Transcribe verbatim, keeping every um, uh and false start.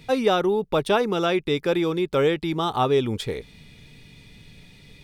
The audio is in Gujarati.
કોટ્ટાય્યારુ પચાઈમલાઈ ટેકરીઓની તળેટીમાં આવેલું છે.